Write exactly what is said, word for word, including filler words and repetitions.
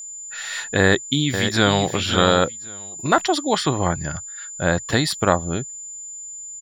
I widzę, że na czas głosowania tej sprawy